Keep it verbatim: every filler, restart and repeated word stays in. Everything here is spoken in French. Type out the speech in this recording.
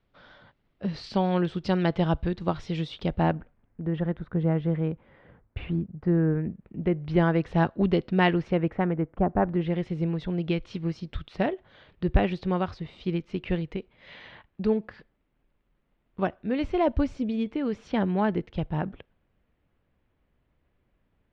euh, sans le soutien de ma thérapeute, voir si je suis capable de gérer tout ce que j'ai à gérer, puis de, d'être bien avec ça, ou d'être mal aussi avec ça, mais d'être capable de gérer ses émotions négatives aussi toute seule, de pas justement avoir ce filet de sécurité. Donc, voilà, me laisser la possibilité aussi à moi d'être capable